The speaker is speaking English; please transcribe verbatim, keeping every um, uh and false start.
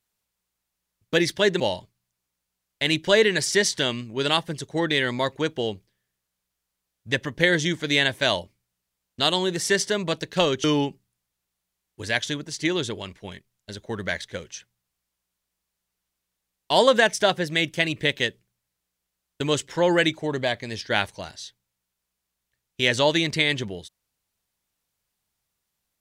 But he's played the ball. And he played in a system with an offensive coordinator, Mark Whipple, that prepares you for the N F L. Not only the system, but the coach, who was actually with the Steelers at one point as a quarterback's coach. All of that stuff has made Kenny Pickett the most pro-ready quarterback in this draft class. He has all the intangibles.